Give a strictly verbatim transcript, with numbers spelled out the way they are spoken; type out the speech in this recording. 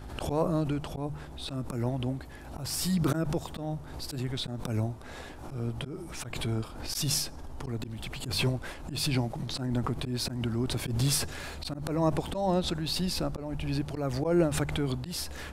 trois, un, deux, trois, c'est un palan donc à six brins portants, c'est-à-dire que c'est un palan euh, de facteur six pour la démultiplication. Ici j'en compte cinq d'un côté, cinq de l'autre, ça fait dix. C'est un palan important, hein, celui-ci, c'est un palan utilisé pour la voile, un facteur dix